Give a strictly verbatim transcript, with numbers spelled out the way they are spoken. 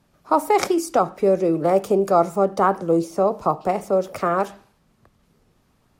Hoffech chi stopio rywle cyn gorfod dadlwytho popeth o'r car?